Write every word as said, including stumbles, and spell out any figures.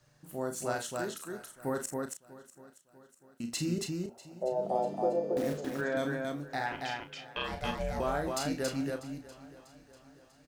forward slash slash group forward forward forward forward forward T T Instagram at Y T W W